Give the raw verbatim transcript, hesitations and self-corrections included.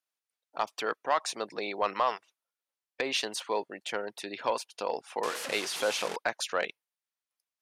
After approximately one month, patients will return to the hospital for a special X-ray.